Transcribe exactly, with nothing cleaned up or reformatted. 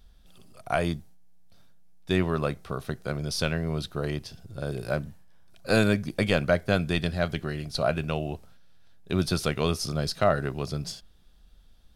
I they were like perfect. I mean, the centering was great. Uh, I, and again, back then they didn't have the grading, so I didn't know. It was just like, oh, this is a nice card. It wasn't.